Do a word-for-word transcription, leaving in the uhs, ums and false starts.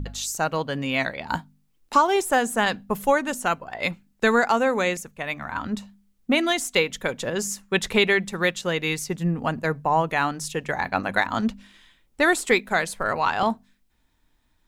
settled in the area. Polly says that before the subway, there were other ways of getting around, mainly stagecoaches, which catered to rich ladies who didn't want their ball gowns to drag on the ground. There were streetcars for a while.